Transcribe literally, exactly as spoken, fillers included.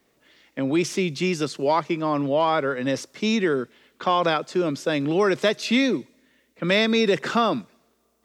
And we see Jesus walking on water. And as Peter called out to him saying, Lord, if that's you, command me to come.